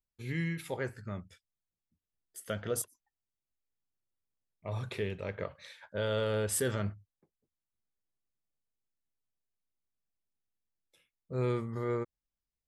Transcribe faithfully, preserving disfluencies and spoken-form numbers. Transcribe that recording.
Vu Forrest Gump. C'est un classique. Ok, d'accord. Euh, Seven. Euh,